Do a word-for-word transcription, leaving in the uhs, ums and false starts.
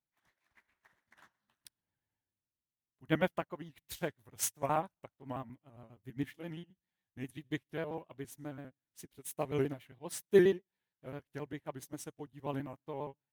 Budeme v takových třech vrstvách, tak to mám uh, vymyšlený. Nejdřív bych chtěl, aby jsme si představili naše hosty. Uh, chtěl bych, aby jsme se podívali na to,